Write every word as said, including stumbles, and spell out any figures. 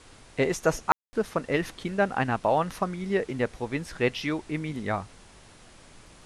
Er ist das achte von elf Kindern einer Bauernfamilie in der Provinz Reggio Emilia.